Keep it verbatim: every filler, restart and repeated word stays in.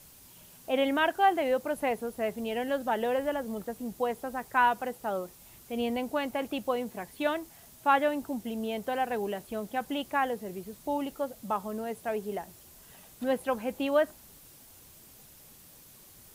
En el marco del debido proceso se definieron los valores de las multas impuestas a cada prestador, teniendo en cuenta el tipo de infracción, fallo o incumplimiento de la regulación que aplica a los servicios públicos bajo nuestra vigilancia. Nuestro objetivo es